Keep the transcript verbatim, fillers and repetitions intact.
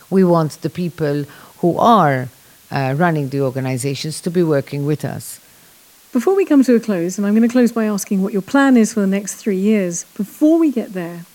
We want the people who are uh, running the organizations to be working with us. Before we come to a close, and I'm going to close by asking what your plan is for the next three years, before we get there,